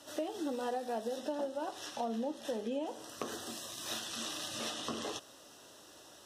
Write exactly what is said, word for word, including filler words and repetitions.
पे हमारा गाजर का हलवा ऑलमोस्ट रेडी है।